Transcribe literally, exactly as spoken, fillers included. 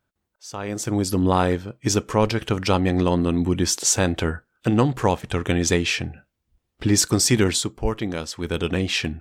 Science and Wisdom Live is a project of Jamyang London Buddhist Center, a non-profit organization. Please consider supporting us with a donation.